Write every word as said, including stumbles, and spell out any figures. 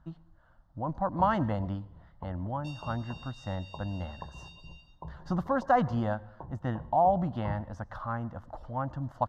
one part mind-bendy, and one hundred percent bananas. So the first idea is that it all began as a kind of quantum fluctuation.